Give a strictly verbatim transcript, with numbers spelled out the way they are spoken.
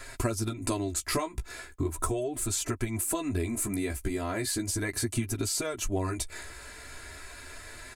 President Donald Trump, who have called for stripping funding from the F B I since it executed a search warrant